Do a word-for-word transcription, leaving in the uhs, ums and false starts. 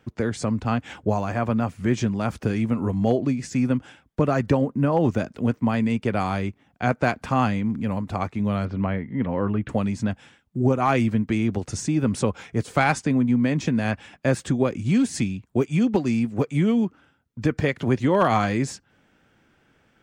there sometime while I have enough vision left to even remotely see them. But I don't know that with my naked eye at that time, you know, I'm talking when I was in my, you know, early twenties now, would I even be able to see them? So it's fascinating when you mention that as to what you see, what you believe, what you depict with your eyes.